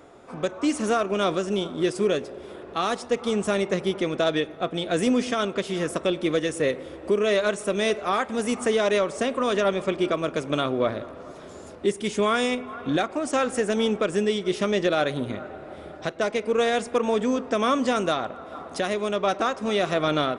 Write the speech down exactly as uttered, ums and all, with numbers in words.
बत्तीस हज़ार गुना वज़नी ये सूरज आज तक की इंसानी तहकीक के मुताबिक अपनी अजीमुशान कशिश सकल की वजह से कुर्रे अर्ज़ समेत आठ मज़ीद सैयारे और सैकड़ों अजराम फ़ल्की का मरकज़ बना हुआ है। इसकी शुआएँ लाखों साल से ज़मीन पर ज़िंदगी की शमें जला रही हैं। हत्ता कि कुर्रे अर्ज़ पर मौजूद तमाम जानदार, चाहे वो नबातात हों या हैवानात,